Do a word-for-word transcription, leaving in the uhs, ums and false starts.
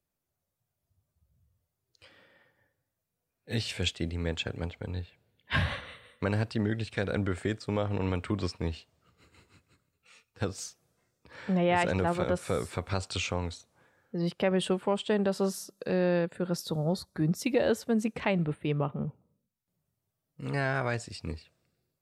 Ich verstehe die Menschheit manchmal nicht. Man hat die Möglichkeit, ein Buffet zu machen und man tut es nicht. Das naja, ist eine ich glaube, ver- das, ver- verpasste Chance. Also ich kann mir schon vorstellen, dass es äh, für Restaurants günstiger ist, wenn sie kein Buffet machen. Ja, weiß ich nicht.